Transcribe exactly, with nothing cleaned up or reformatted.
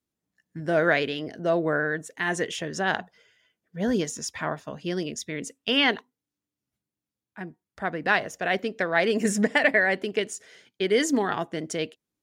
the writing, the words as it shows up, really is this powerful healing experience. And I'm probably biased, but I think the writing is better. I think it's, it is more authentic.